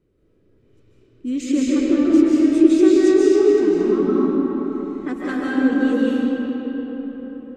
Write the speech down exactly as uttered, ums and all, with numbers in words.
于是他动身去山丘中找猫。他翻过一页